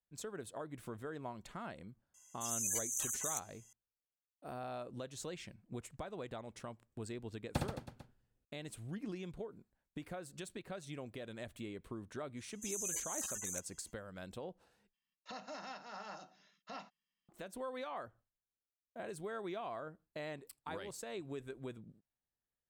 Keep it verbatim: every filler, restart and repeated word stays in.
conservatives argued for a very long time on right to try uh, legislation, which, by the way, Donald Trump was able to get through. And it's really important because just because you don't get an F D A-approved drug, you should be able to try something that's experimental. That's where we are. That is where we are. And I right. will say with with